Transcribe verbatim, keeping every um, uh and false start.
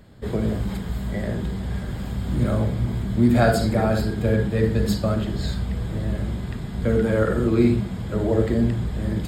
Put in, and you know, we've had some guys that they've been sponges, and they're there early, they're working, and